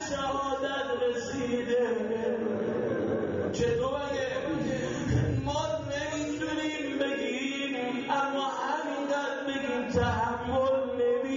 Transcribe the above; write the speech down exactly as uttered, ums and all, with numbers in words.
شهادت رسیده چطوره؟ ما نمیتونیم بگیم اما همینقدر بگیم تحمل